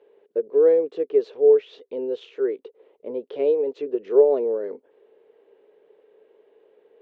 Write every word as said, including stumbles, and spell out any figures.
The groom took his horse in the street, and he came into the drawing-room.